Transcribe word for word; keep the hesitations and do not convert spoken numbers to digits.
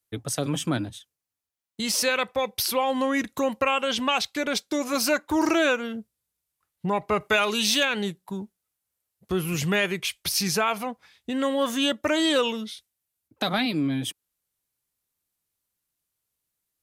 Foi passado umas semanas. Isso era para o pessoal não ir comprar as máscaras todas a correr. Não há papel higiênico. Pois os médicos precisavam e não havia para eles. Está bem, mas